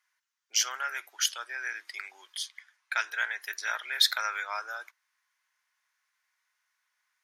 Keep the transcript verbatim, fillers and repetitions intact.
Zona de custòdia de detinguts: caldrà netejar-les cada vegada